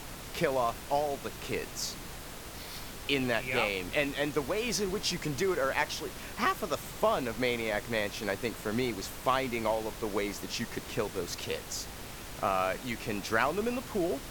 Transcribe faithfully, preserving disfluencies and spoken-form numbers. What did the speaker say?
kill off all the kids in that yep. game. And and the ways in which you can do it are actually half of the fun of Maniac Mansion, I think, for me, was finding all of the ways that you could kill those kids. Uh, you can drown them in the pool,